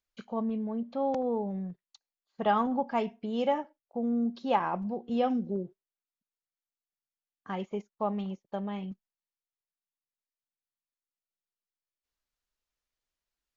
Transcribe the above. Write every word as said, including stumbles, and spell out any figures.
gente come muito frango caipira com quiabo e angu. Aí vocês comem isso também?